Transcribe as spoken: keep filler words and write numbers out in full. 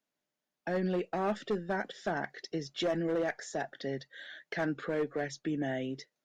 Only after that fact is generally accepted can progress be made.